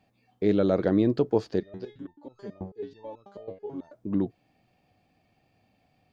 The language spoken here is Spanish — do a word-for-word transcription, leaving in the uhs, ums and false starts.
El alargamiento posterior del glucógeno es llevado a cabo por la gluconeogenesis.